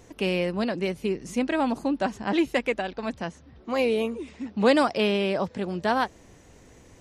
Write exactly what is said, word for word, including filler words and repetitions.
Que bueno, decir, siempre vamos juntas. Alicia, ¿qué tal? ¿Cómo estás? Muy bien. Bueno, eh, os preguntaba,